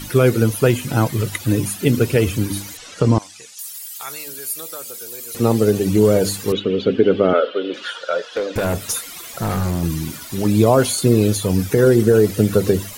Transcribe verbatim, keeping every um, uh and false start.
global inflation outlook and its implications for markets. I mean, there's no doubt that the latest number in the U S was, was a bit of a relief. I think that um, we are seeing some very, very tentative